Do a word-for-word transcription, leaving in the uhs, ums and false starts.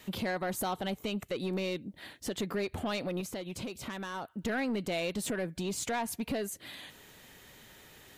care of ourselves. And I think that you made such a great point when you said you take time out during the day to sort of de-stress, because